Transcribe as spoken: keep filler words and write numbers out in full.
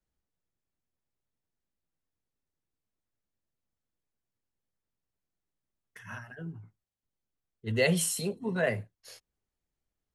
Caramba. D D R cinco, velho.